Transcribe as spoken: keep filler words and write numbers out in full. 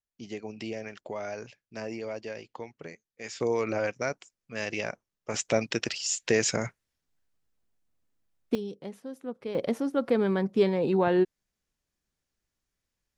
y llega un día en el cual nadie vaya y compre, eso la verdad me daría bastante tristeza. Sí, eso es lo que, eso es lo que me mantiene igual